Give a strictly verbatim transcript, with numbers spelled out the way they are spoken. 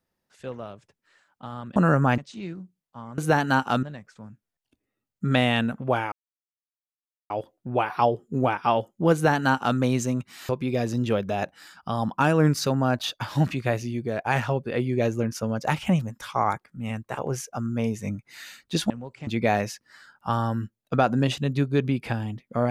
feel loved. Um, I want to remind you on is that not um, the next one? Man, wow. Wow, wow. Was that not amazing? Hope you guys enjoyed that. Um, I learned so much. I hope you guys, you guys, I hope you guys learned so much. I can't even talk, man. That was amazing. Just want to you guys um, about the mission to do good, be kind. All right.